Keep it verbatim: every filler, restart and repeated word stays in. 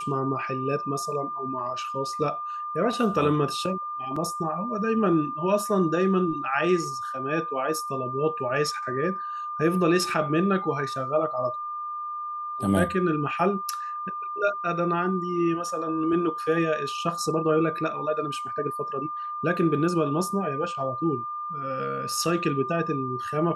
مع محلات مثلا او مع اشخاص، لا يا باشا، انت لما تشتغل مع مصنع، هو دايما هو اصلا دايما عايز خامات وعايز طلبات وعايز حاجات، هيفضل يسحب منك وهيشغلك على طول. تمام. لكن المحل، لا ده انا عندي مثلا منه كفايه، الشخص برضه هيقول لك لا والله ده انا مش محتاج الفتره دي. لكن بالنسبه للمصنع يا باشا على طول، آه، السايكل بتاعت الخامه